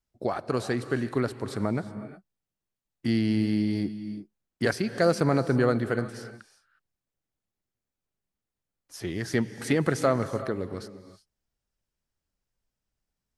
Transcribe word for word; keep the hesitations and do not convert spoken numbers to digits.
cuatro o seis películas por semana. Y, y así, cada semana te enviaban diferentes. Sí, siempre, siempre estaba mejor que Blockbuster.